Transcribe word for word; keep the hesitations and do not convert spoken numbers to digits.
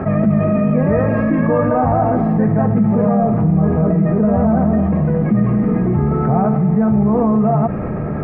και έτσι κολλάσε κάτι πράγματα μικρά, κάποια μου όλα